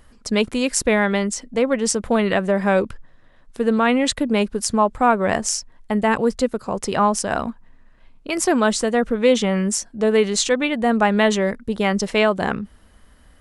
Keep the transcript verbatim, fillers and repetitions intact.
to make the experiment, they were disappointed of their hope, for the miners could make but small progress, and that with difficulty also, insomuch that their provisions, though they distributed them by measure, began to fail them.